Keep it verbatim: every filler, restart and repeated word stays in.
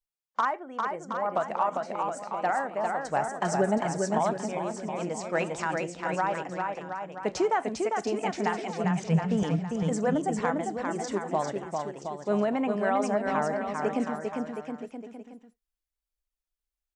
I believe it is more about the opportunities that are available to us as women and smaller communities in this great county and riding. The two thousand sixteen International Women's Day theme is Women's Empowerment Leads to Equality. When women and girls are empowered, they can